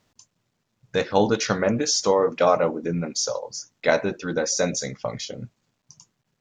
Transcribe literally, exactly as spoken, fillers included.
They hold a tremendous store of data within themselves, gathered through their sensing function.